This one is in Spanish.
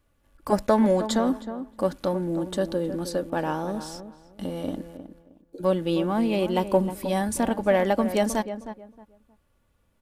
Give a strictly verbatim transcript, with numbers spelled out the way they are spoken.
Costó mucho, costó mucho, estuvimos separados. eh, Volvimos y la confianza, recuperar la confianza